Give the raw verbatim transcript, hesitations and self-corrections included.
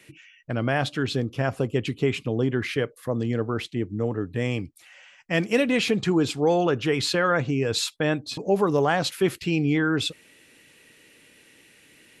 and a master's in Catholic educational leadership from the University of Notre Dame. And in addition to his role at JSerra, he has spent over the last fifteen years